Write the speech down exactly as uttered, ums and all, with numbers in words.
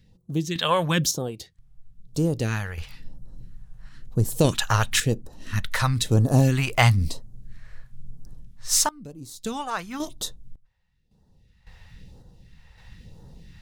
visit our website. Dear Diary, we thought our trip had come to an early end. Somebody stole our yacht.